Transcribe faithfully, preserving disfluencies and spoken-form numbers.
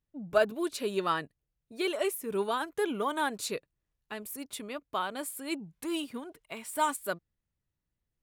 بدبو چھےٚ یوان ییٚلہ أسۍ رُوان تہٕ لونان چھ، امہ سۭتۍ چھ مےٚ پانس سۭتۍ دٕے ہُند احساس سپدان۔